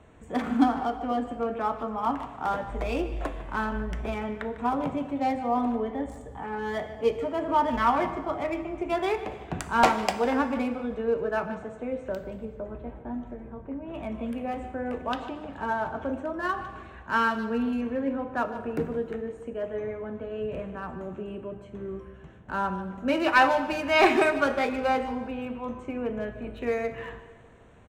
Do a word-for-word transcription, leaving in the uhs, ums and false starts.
up to us to go drop them off uh, today, um, and we'll probably take you guys along with us. Uh, it took us about an hour to put everything together. Um, wouldn't have been able to do it without my sisters, so thank you so much, Exxon, for helping me, and thank you guys for watching uh, up until now. Um, we really hope that we'll be able to do this together one day, and that we'll be able to, um, maybe I won't be there, but that you guys will be able to in the future.